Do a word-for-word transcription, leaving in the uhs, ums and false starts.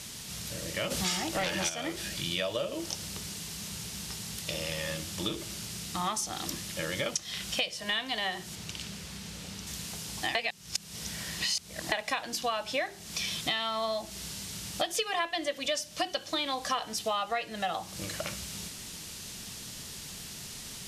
There we go. All right, right in the center. Yellow and blue. Awesome. There we go. Okay, so now I'm gonna. There we go. Got a cotton swab here. Now, let's see what happens if we just put the plain old cotton swab right in the middle. Okay.